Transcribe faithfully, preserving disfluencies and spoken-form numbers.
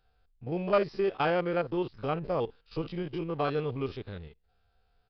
মুম্বাই সে আয়া মেরা দোস্ত গানটাও শচীনের জন্য বাজানো হলো সেখানে।